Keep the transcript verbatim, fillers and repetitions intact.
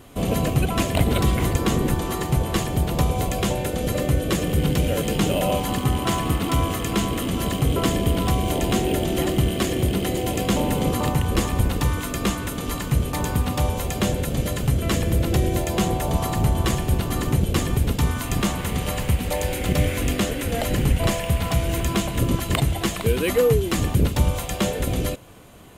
There they go.